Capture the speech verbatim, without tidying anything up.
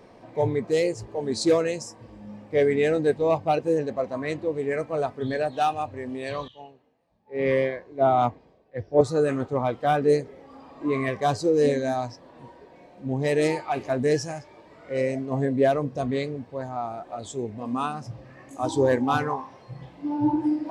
comités, comisiones que vinieron de todas partes del departamento, vinieron con las primeras damas, vinieron con eh, las esposas de nuestros alcaldes y en el caso de las mujeres alcaldesas eh, nos enviaron también pues, a, a sus mamás, a sus hermanos.